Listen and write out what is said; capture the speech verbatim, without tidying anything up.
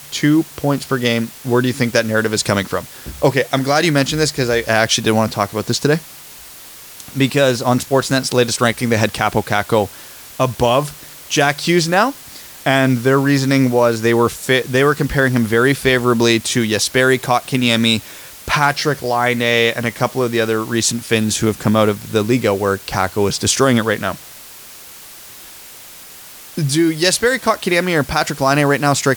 two points per game. Where do you think that narrative is coming from? Okay, I'm glad you mentioned this because I actually did want to talk about this today. Because on Sportsnet's latest ranking, they had Kaapo Kakko above Jack Hughes now. And their reasoning was they were fi- they were comparing him very favorably to Jesperi Kotkaniemi, Patrick Laine, and a couple of the other recent Finns who have come out of the Liga where Kakko is destroying it right now. Do Jesperi Kotkaniemi or Patrick Laine right now strike